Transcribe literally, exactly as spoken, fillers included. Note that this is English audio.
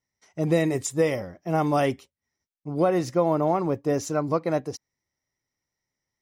and then it's there. And I'm like, what is going on with this? And I'm looking at this.